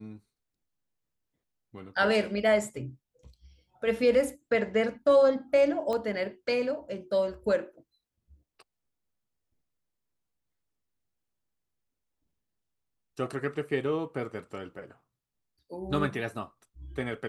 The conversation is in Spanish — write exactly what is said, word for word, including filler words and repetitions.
Mm, bueno, A puede ver, ser. mira este. ¿Prefieres perder todo el pelo o tener pelo en todo el cuerpo? Yo creo que prefiero perder todo el pelo. No, Uh, mentiras, no. Tener